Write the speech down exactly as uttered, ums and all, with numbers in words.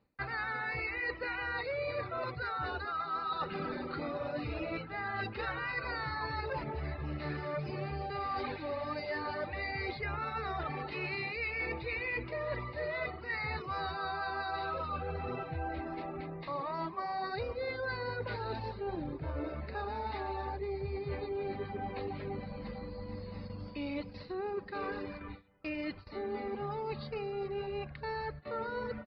いつかいつの日にかと